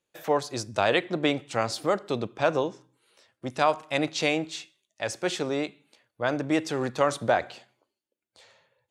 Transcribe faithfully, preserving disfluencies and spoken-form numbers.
force is directly being transferred to the pedal without any change, especially when the beater returns back.